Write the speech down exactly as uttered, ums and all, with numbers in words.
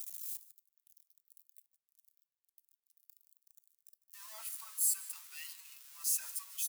Eu acho que pode ser também uma certa